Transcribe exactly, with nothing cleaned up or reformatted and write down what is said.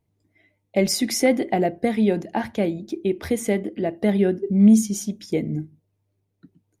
Elle succède à la période archaïque et précède la période mississippienne.